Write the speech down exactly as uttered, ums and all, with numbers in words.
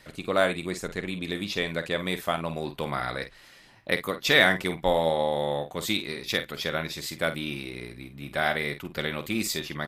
particolari di questa terribile vicenda che a me fanno molto male. Ecco, c'è anche un po' così, eh, certo c'è la necessità di, di, di dare tutte le notizie, ci